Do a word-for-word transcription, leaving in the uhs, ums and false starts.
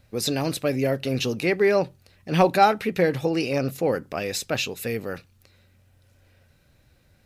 was announced by the Archangel Gabriel, and how God prepared Holy Anne for it by a special favor.